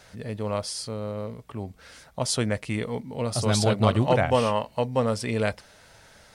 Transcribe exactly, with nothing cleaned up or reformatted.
egy olasz uh, klub. Az, hogy neki Olaszországban az abban, a, abban az élet